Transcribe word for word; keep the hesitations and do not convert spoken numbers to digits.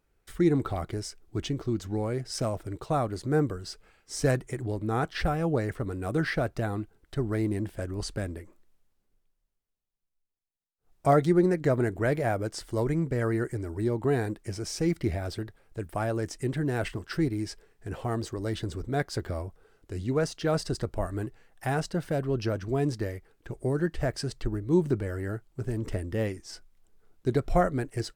Freedom Caucus, which includes Roy, Self, and Cloud as members, said it will not shy away from another shutdown to rein in federal spending. Arguing that Governor Greg Abbott's floating barrier in the Rio Grande is a safety hazard that violates international treaties and harms relations with Mexico, the U S Justice Department asked a federal judge Wednesday to order Texas to remove the barrier within ten days. The department is